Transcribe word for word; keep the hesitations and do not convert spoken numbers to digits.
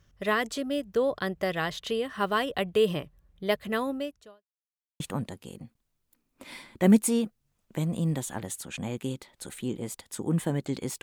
राज्य में दो अंतर्राष्ट्रीय हवाई अड्डे हैं, लखनऊ में nicht untergehen. Damit sie, wenn Ihnen das alles zu schnell geht, zu viel ist, zu unvermittelt ist